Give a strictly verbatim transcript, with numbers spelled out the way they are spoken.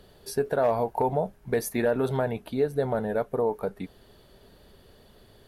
Este trabajo como "vestir a los maniquíes de manera provocativa".